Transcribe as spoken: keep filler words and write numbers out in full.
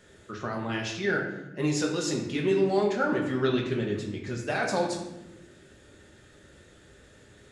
first round last year, and he said, listen, give me the long term if you're really committed to me, because that's ultimately